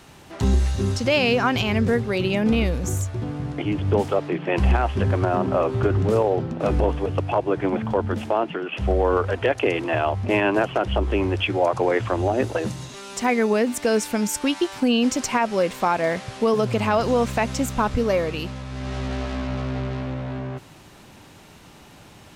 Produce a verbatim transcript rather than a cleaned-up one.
Today on Annenberg Radio News. He's built up a fantastic amount of goodwill, uh, both with the public and with corporate sponsors, for a decade now, and that's not something that you walk away from lightly. Tiger Woods goes from squeaky clean to tabloid fodder. We'll look at how it will affect his popularity.